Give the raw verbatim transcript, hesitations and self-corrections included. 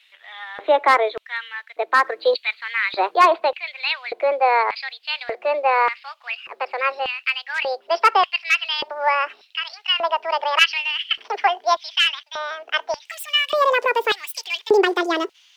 Fiecare jucăm câte patru cinci personaje. Ea este când leul, când șoricelul, când focul, personaje alegorii. Deci toate personajele cu, uh, care intră în legătură cu orașul în timpul vieții sale de artist. Cum sună greierele aproape faimos, titlul în limba italiană.